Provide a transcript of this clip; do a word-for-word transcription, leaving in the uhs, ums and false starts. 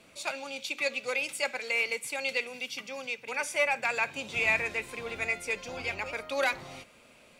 Al municipio di Gorizia per le elezioni dell'undici giugno. Buonasera dalla T G R del Friuli Venezia Giulia. In apertura